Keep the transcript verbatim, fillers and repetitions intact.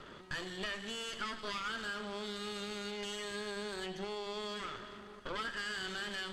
الذي أطعمهم من جوع وآمنهم